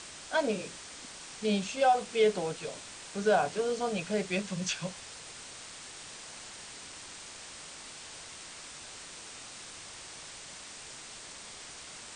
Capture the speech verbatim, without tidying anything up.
那你你需要憋多久？不是啊，就是说你可以憋多久？